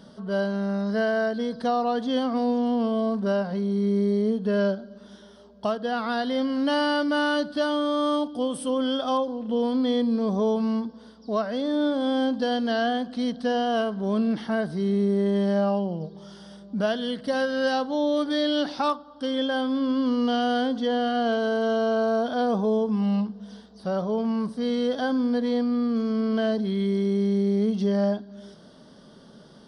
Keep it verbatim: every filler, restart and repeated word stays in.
ذلك رجع بعيد قد علمنا ما تنقص الأرض منهم وعندنا كتاب حفيظ بل كذبوا بالحق لما جاءهم فهم في أمر مريج